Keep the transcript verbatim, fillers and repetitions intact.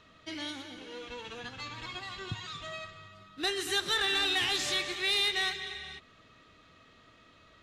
من صغرنا العشق بينا